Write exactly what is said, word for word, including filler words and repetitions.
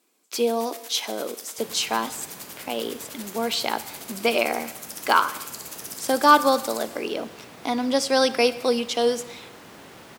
still chose to trust, praise, and worship their God. So God will deliver you. And I'm just really grateful you chose